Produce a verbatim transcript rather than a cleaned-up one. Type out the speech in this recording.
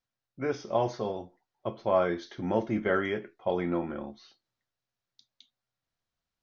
This also applies to multivariate polynomials.